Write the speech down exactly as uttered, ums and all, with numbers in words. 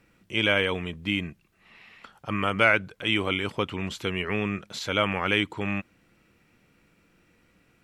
إلى يوم الدين. أما بعد، أيها الإخوة المستمعون، السلام عليكم